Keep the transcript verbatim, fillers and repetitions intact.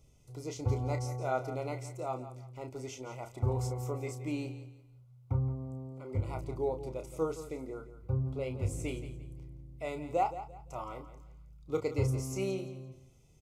position to the next uh, to the next um, hand position I have to go. So from this B, I'm gonna have to go up to that first finger playing the C, and that time, look at this, the C